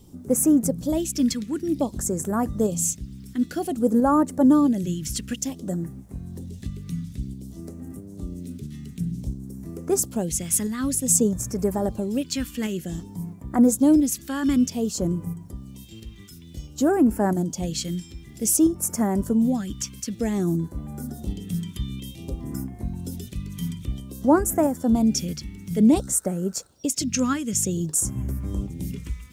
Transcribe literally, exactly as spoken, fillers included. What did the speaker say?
The seeds are placed into wooden boxes like this and covered with large banana leaves to protect them. This process allows the seeds to develop a richer flavour and is known as fermentation. During fermentation, the seeds turn from white to brown. Once they are fermented, the next stage is to dry the seeds.